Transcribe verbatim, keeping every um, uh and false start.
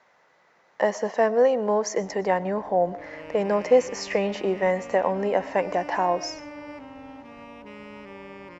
As the family moves into their new home, they notice strange events that only affect their tiles.